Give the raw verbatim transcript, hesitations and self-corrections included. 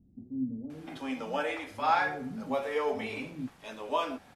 between the one eighty-five and what they owe me and the one